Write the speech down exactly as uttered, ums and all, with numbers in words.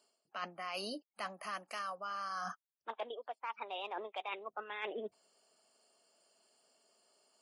ปานใดดังทานกล่าวว่ามันก็มีอุปสรรคหั่นแหละเนาะนึงก็ด้านงบประมาณอีก